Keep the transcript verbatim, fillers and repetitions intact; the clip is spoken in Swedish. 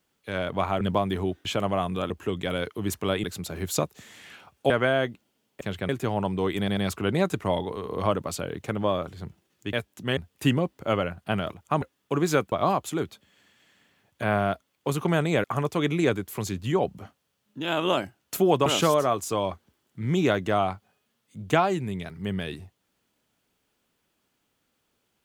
eh, var här med band ihop, känna varandra eller pluggade och vi spelade in liksom så här hyfsat. Och jag väg kanske kan till honom då innan jag skulle ner till Prag och, och hörde bara så här, kan det vara liksom ett med team upp över en öl? Han, och då visste jag att, ja absolut. Eh, och så kommer jag ner, han har tagit ledigt från sitt jobb. Jävlar. Två dagar kör alltså mega guidningen med mig.